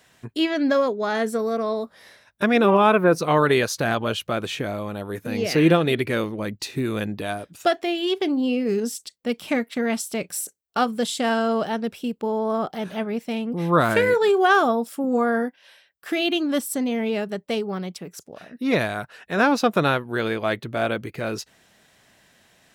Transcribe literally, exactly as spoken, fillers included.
even though it was a little... I mean, a lot of it's already established by the show and everything, yeah. so you don't need to go like too in depth. But they even used the characteristics of the show and the people and everything right. fairly well for creating this scenario that they wanted to explore. Yeah, and that was something I really liked about it because